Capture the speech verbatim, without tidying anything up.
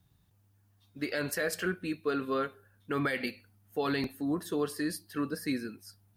The ancestral people were nomadic, following food sources through the seasons.